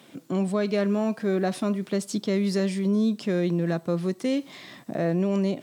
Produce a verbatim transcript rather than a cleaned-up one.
On voit également que la fin du plastique à usage unique, euh, il ne l'a pas voté. Euh, nous, on est